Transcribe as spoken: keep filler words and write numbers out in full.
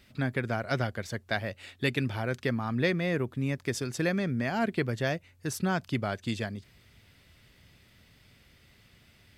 अपना किरदार अदा कर सकता है। लेकिन भारत के मामले में रुकनियत के सिलसिले में मेयार के बजाय इस्नाद की बात की जानी